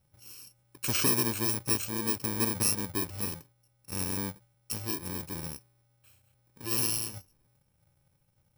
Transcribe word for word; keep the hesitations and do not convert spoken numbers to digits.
conservatively, I personally like a little body, big head. Um, I hate when they do that. Yeah.